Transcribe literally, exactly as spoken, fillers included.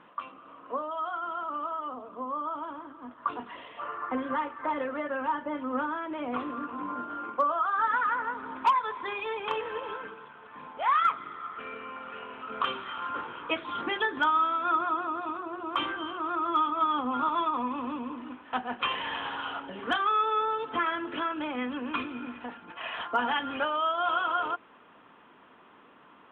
Oh, oh, and like that river I've been running. Oh, ever since. Yeah. It's been a long, long time coming, but I know